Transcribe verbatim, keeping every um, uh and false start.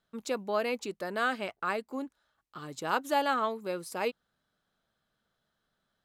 आमचें बरें चिंतना हें आयकून अजाप जालां हांव वेवसायीक